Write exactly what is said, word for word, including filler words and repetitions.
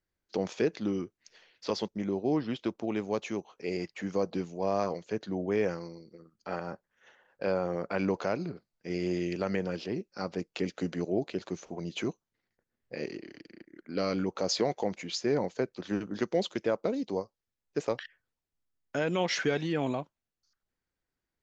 en fait le soixante mille euros juste pour les voitures. Et tu vas devoir en fait louer un, un, un- un local et l'aménager avec quelques bureaux, quelques fournitures. Et la location, comme tu sais, en fait, je, je pense que tu es à Paris, toi. C'est ça. Euh, non, je suis à Lyon là.